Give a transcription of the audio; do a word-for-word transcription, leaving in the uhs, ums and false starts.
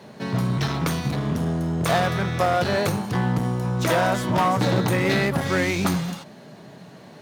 Everybody just wants to be free.